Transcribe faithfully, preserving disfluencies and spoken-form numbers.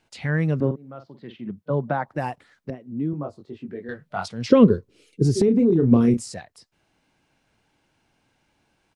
tearing of the muscle tissue to build back that, that new muscle tissue bigger, faster, and stronger. It's the same thing with your mindset.